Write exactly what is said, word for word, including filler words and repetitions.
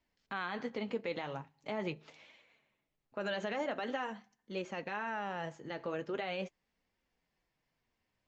Ah, antes tenés que pelarla. Es así. Cuando la sacás de la palta, le sacás la cobertura esa